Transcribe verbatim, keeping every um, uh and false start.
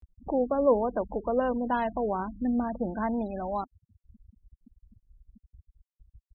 กูก็รู้แต่กูก็เลิกไม่ได้ปะวะมันมาถึงขั้นนี้แล้วอะ